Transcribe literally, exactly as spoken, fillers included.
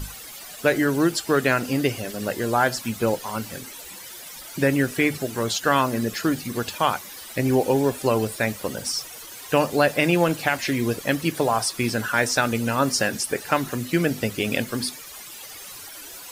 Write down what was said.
Let your roots grow down into him, and let your lives be built on him. Then your faith will grow strong in the truth you were taught, and you will overflow with thankfulness. Don't let anyone capture you with empty philosophies and high-sounding nonsense that come from human thinking and from